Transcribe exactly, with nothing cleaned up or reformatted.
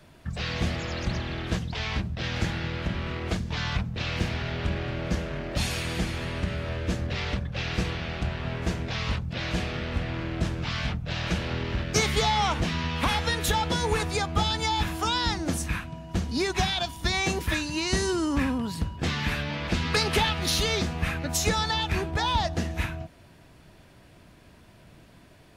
You're not